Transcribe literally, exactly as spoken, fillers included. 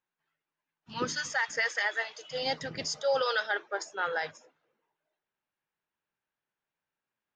Morse's success as an entertainer took its toll on her personal life.